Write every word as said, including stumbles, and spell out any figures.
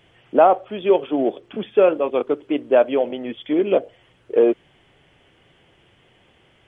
Là, plusieurs jours, tout seul dans un cockpit d'avion minuscule, euh,